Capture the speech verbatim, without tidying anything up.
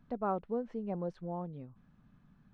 About one thing I must warn you.